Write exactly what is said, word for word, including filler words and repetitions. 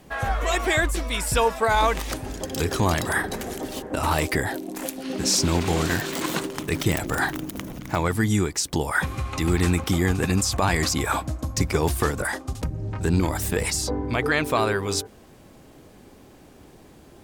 My parents would be so proud. The climber, the hiker, the snowboarder, the camper. However you explore, do it in the gear that inspires you to go further. The North Face. My grandfather was